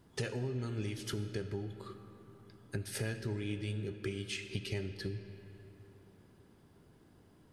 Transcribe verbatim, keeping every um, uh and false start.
The old man lifted the book and fell to reading a page he came to.